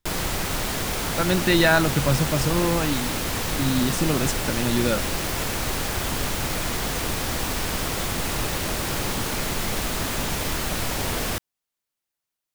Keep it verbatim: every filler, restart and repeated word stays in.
Realmente ya lo que pasó, pasó y, y eso la verdad es que también ayuda.